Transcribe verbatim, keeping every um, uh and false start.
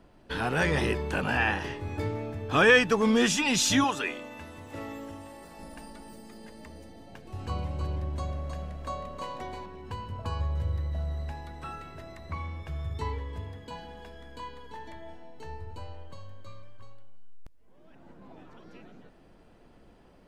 腹が減ったな。早いとこ飯にしようぜ。